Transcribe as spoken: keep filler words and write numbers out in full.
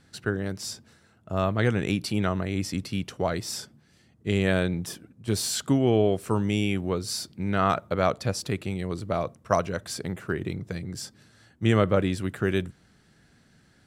experience. Um, I got an eighteen on my A C T twice, and just school for me was not about test taking. It was about projects and creating things. Me and my buddies, we created